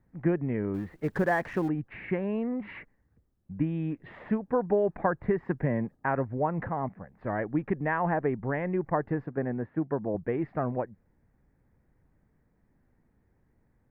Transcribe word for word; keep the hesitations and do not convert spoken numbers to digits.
good news. It could actually change the Super Bowl participant out of one conference, all right? We could now have a brand new participant in the Super Bowl based on what